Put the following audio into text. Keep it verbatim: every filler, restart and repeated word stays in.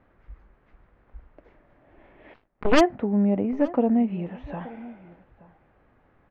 Клиент умер из за коронавируса.